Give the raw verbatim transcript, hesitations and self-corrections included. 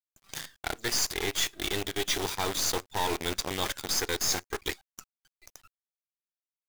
At this stage, the individual Houses of Parliament are not considered separately.